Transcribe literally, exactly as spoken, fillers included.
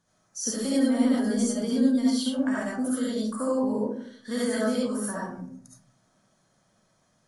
Ce phénomène a donné sa dénomination à la confrérie Ko'o, réservée aux femmes.